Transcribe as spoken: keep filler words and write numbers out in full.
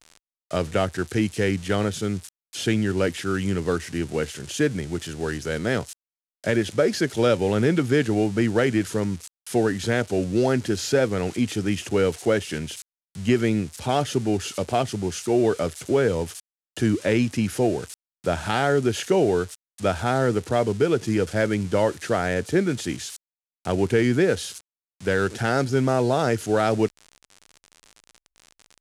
of Doctor P K Jonassen, Senior Lecturer, University of Western Sydney, which is where he's at now. At its basic level, an individual will be rated from, for example, one to seven on each of these twelve questions, giving possible a possible score of twelve to eighty-four. The higher the score, the higher the probability of having dark triad tendencies. I will tell you this, there are times in my life where I would